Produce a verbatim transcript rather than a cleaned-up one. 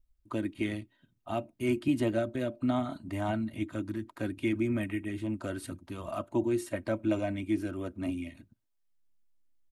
करके आप एक ही जगह पे अपना ध्यान एकाग्रित करके भी मेडिटेशन कर सकते हो। आपको कोई सेटअप लगाने की ज़रूरत नहीं है।